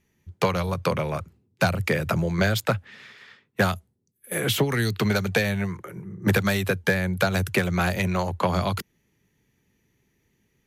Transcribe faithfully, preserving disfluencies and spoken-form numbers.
todella, todella tärkeää mun mielestä. Ja suuri juttu, mitä mä teen, mitä mä itse teen tällä hetkellä, mä en ole kauhean aktiivinen.